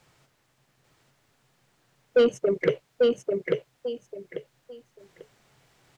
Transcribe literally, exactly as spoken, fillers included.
Sí, siempre, sí, siempre, sí, siempre, sí, siempre.